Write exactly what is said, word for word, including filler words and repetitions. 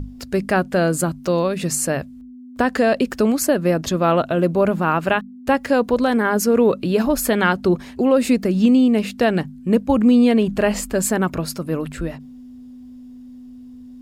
odpykat za to, že se tak i k tomu se vyjadřoval Libor Vávra, tak podle názoru jeho senátu uložit jiný než ten nepodmíněný trest se naprosto vylučuje.